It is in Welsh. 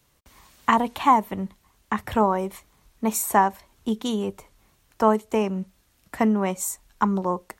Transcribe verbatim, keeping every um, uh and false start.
Ar y cefn, ac roedd, nesaf, i gyd, doedd dim, cynnwys, amlwg.